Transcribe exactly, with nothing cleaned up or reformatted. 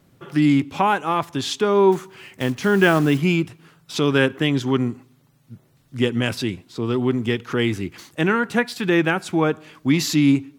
the pot off the stove and turn down the heat so that things wouldn't get messy, so that it wouldn't get crazy. And in our text today, that's what we see